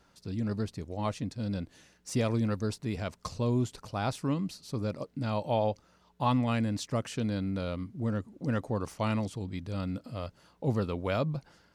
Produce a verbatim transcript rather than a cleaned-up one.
The University of Washington and Seattle University have closed classrooms so that now all online instruction in um, winter winter quarterfinals will be done uh, over the web.